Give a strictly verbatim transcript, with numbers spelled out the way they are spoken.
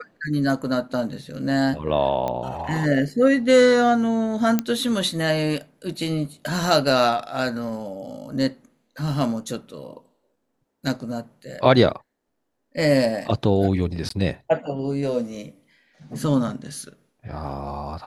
に亡くなったんですよあね。らええ、それで、あの、半年もしないうちに母が、あの、ね、母もちょっと亡くなって、ー。ありゃ、ええ、後を追うようにですね。後を追うように、そうなんです。いやー、